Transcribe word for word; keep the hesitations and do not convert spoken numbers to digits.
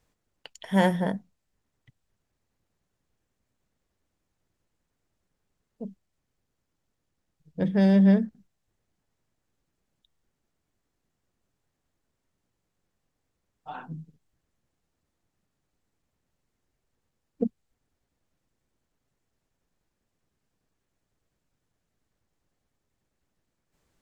Ajá. Ujú, ujú.